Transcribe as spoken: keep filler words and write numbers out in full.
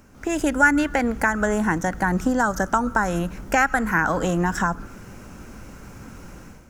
พี่คิดว่านี่เป็นการบริหารจัดการที่เราจะต้องไปแก้ปัญหาเอาเองนะครับ